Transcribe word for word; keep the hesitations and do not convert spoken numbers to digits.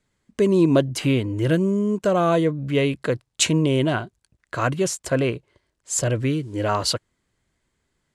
कम्पेनीमध्ये निरन्तरायव्ययिकछिन्नेन कार्यस्थले सर्वे निरासक्ताः।